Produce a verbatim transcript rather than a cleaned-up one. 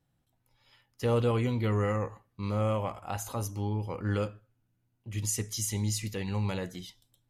Theodor Ungerer meurt à Strasbourg le d'une septicémie suite à une longue maladie.